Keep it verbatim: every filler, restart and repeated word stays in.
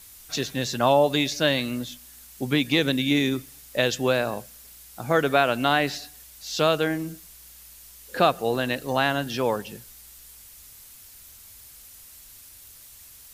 righteousness, and all these things will be given to you as well. I heard about a nice southern couple in Atlanta, Georgia.